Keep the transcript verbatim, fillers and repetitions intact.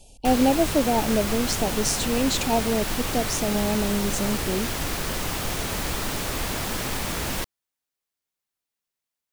I have never forgotten the verse that this strange traveler picked up somewhere among these ink leaves.